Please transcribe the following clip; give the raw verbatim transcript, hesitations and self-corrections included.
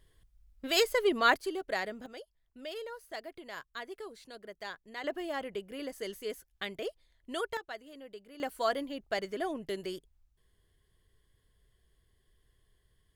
వేసవి మార్చిలో ప్రారంభమై, మేలో సగటున అధిక ఉష్ణోగ్రత నలభై ఆరు డిగ్రీల సెల్సియస్ అంటే నూట పదిహేను డిగ్రీల ఫారెన్హీట్ పరిధిలో ఉంటుంది.